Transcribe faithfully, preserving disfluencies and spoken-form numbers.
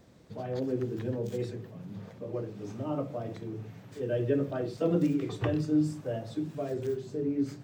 apply only to the general basic fund, but what it does not apply to, it identifies some of the expenses that supervisors, cities,